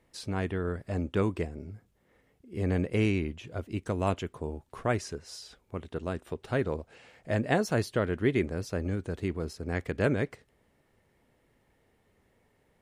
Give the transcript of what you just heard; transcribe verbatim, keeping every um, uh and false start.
Snyder and Dogen, in an age of ecological crisis. What a delightful title. And as I started reading this, I knew that he was an academic.